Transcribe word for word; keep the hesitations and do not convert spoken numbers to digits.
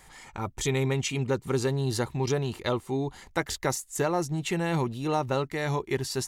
a přinejmenším dle tvrzení zachmuřených elfů takřka zcela zničeného díla velkého Irse